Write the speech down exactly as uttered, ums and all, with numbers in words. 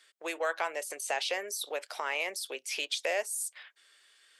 We work on this in sessions with clients. We teach this.